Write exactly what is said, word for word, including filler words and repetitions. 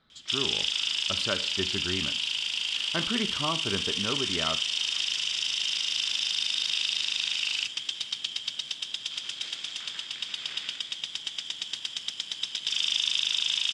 True of such disagreements. I'm pretty confident that nobody out